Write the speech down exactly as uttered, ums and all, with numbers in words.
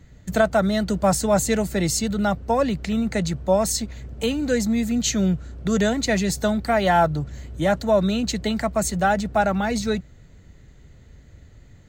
O tratamento passou a ser oferecido na Policlínica de Posse em dois mil e vinte e um, durante a gestão Caiado, e atualmente tem capacidade para mais de oitenta